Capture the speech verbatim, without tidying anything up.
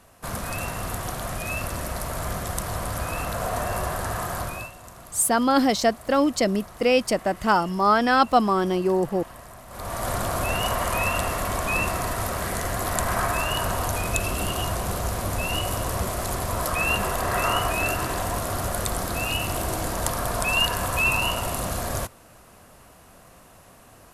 ಸಮಃ ಶತ್ರೌ ಚ ಮಿತ್ರೇ ಚ ತಥಾ ಮಾನಾಪಮಾನಯೋಃ